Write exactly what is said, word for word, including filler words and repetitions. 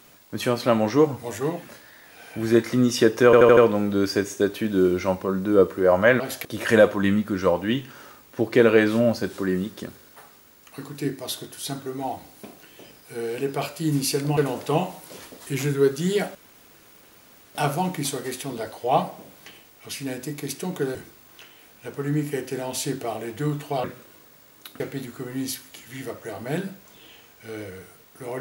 Monsieur Asselin, bonjour. Bonjour. Vous êtes l'initiateur donc de cette statue de Jean-Paul deux à Pleuhermel qui crée la polémique aujourd'hui. Pour quelle raison cette polémique? Écoutez, parce que tout simplement, euh, elle est partie initialement très longtemps, et je dois dire, avant qu'il soit question de la croix, lorsqu'il n'a été question que la, la polémique a été lancée par les deux ou trois rescapés du communisme qui vivent à Pleuhermel, euh,